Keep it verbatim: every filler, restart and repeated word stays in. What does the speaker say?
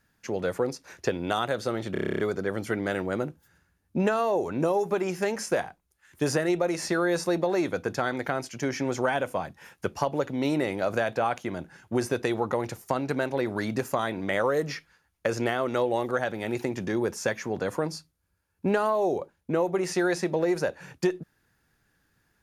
difference, to not have something to do with the difference between men and women? No, nobody thinks that. Does anybody seriously believe at the time the Constitution was ratified, the public meaning of that document was that they were going to fundamentally redefine marriage as now no longer having anything to do with sexual difference? No, nobody seriously believes that. Did,